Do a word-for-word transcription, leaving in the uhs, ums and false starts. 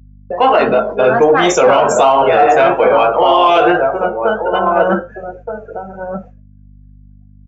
Cause like the, the Dolby surround sound, yeah, the seven point one. Oh, this